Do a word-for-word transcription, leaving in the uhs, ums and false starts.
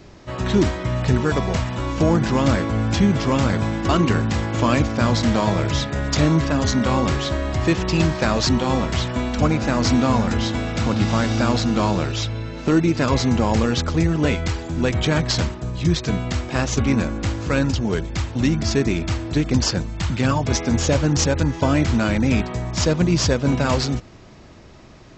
Coupe, convertible, four drive, two drive, under five thousand dollars, ten thousand dollars, fifteen thousand dollars, twenty thousand dollars, twenty-five thousand dollars, thirty thousand dollars. Clear Lake, Lake Jackson, Houston, Pasadena, Friendswood, League City, Dickinson, Galveston. Seven seven five nine eight, seven seven thousand.